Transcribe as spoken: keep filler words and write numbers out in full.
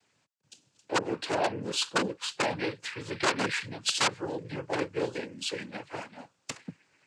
Over time, the scope expanded through the donation of several new buildings in Havana.